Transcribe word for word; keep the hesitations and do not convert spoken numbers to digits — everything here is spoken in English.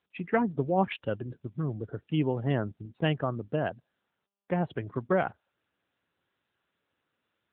She dragged the wash-tub into the room with her feeble hands and sank on the bed, gasping for breath.